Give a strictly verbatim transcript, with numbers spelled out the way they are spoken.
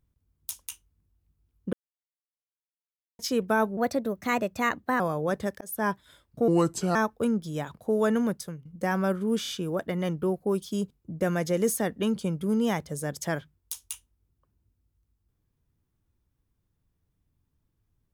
ce babu wata doka da ta ba wa wata ƙasa ko wata ƙungiya ko wani mutum damar rushe waɗannan dokoki da Majalisar Ɗinkin Duniya ta zartar.